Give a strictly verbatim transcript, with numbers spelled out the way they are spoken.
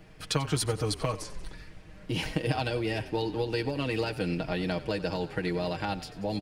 Talk to us about those pods. Yeah, I know, yeah. Well, well, the one on eleven, uh, you know, I played the hole pretty well. I had one